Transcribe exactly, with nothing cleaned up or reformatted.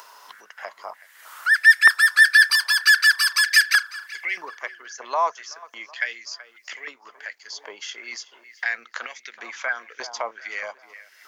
woodpecker. The green woodpecker is the largest of the U K's three woodpecker species and can often be found at this time of year